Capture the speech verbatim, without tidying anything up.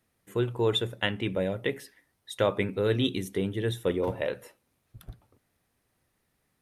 A full course of antibiotics stopping early is dangerous for your health.